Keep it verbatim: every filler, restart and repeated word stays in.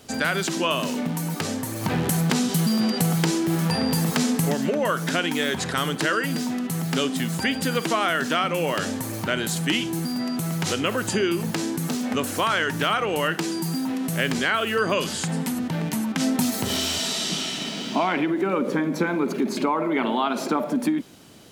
Status Quo. For more cutting-edge commentary, go to feet to the fire dot org. That is feet, the number two, the fire dot org. And now your host. All right, here we go. ten ten, let's get started. We got a lot of stuff to do.